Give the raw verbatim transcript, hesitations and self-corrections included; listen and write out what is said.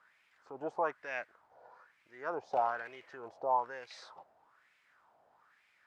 So just like that, the other side, I need to install this